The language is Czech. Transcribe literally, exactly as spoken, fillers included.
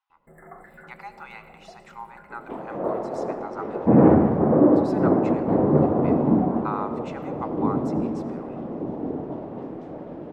Jaké to je, když se člověk na druhém konci světa zamiluje? Co se naučil jako hudbě a v čem je Papuánci inspirují?